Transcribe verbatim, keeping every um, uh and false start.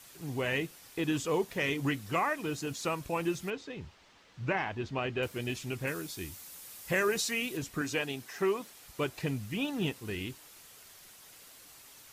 way, it is okay regardless if some point is missing. That is my definition of heresy. Heresy is presenting truth, but conveniently